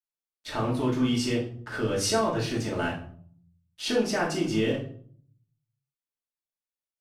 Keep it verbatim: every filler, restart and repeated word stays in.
常做出一些可笑的事情来。盛夏季节